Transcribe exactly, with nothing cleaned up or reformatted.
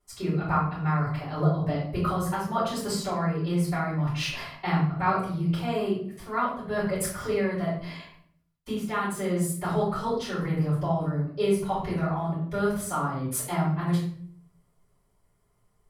You about America a little bit, because as much as the story is very much um, about the U K, throughout the book it's clear that these dances, the whole culture really of ballroom, is popular on both sides, um, and there's